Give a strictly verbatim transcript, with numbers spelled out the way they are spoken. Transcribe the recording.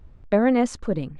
Baroness Pudding.